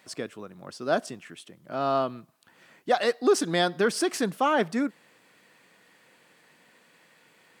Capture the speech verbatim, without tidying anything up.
the schedule anymore. So that's interesting. Um, yeah, it, listen, man, they're six and five, dude.